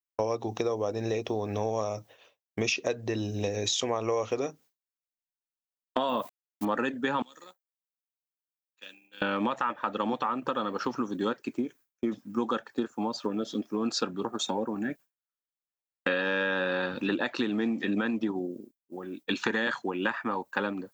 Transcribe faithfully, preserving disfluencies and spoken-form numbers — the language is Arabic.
أواجهه كده وبعدين لقيته إن هو مش قد ال السُمعة اللي هو واخدها؟ آه، مرّيت بيها مرّة كان مطعم حضرموت عنتر، أنا باشوف له فيديوهات كتير، في blogger كتير في مصر وناس influencer بيروحوا يصوّروا هناك آآ للأكل المن المندي و وال الفراخ واللحمة والكلام ده.